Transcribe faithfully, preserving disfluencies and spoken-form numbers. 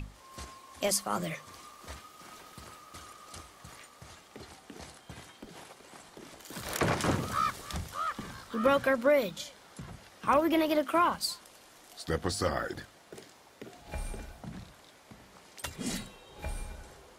Yes, Father. He broke our bridge. How are we gonna get across? Step aside.